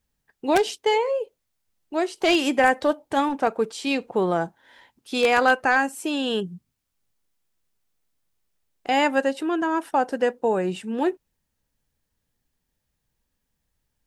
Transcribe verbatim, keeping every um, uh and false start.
Gostei, gostei. Hidratou tanto a cutícula que ela tá assim. É, vou até te mandar uma foto depois. Muito.